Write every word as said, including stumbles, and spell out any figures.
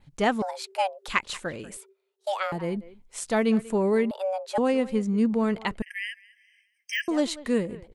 devilish good catchphrase, he added, starting forward in the joy of his newborn epigram. Devilish good.